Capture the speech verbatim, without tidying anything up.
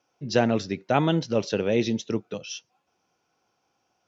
Utilitzant els dictàmens dels serveis instructors.